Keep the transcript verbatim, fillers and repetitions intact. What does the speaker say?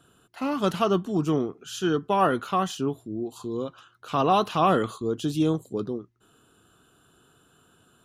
它和它的部众是巴尔喀什湖和卡拉塔尔河之间活动。